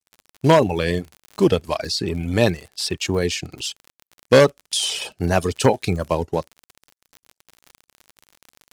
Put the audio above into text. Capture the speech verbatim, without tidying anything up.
Normally, good advice in many situations, but never talking about what